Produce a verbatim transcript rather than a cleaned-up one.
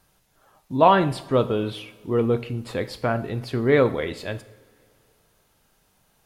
Lyons Brothers were looking to expand into railways and